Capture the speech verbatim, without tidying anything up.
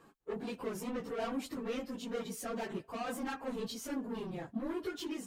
O glicosímetro é um instrumento de medição da glicose na corrente sanguínea, muito utilizado